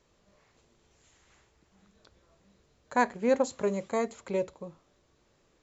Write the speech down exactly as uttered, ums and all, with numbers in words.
как вирус проникает в клетку